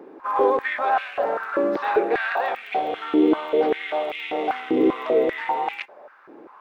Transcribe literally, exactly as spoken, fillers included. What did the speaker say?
cerca de mí.